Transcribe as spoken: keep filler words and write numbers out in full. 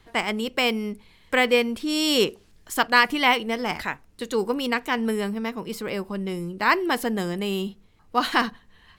แต่อันนี้เป็นประเด็นที่สัปดาห์ที่แล้วอีกนั่นแหละจู่ๆก็มีนักการเมืองใช่ไหมของอิสราเอลคนหนึ่งดันมาเสนอในว่า